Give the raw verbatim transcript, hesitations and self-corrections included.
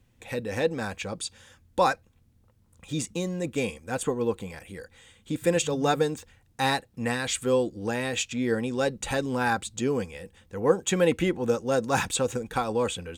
head-to-head matchups, but he's in the game. That's what we're looking at here. He finished eleventh at Nashville last year, and he led ten laps doing it. There weren't too many people that led laps other than Kyle Larson. There's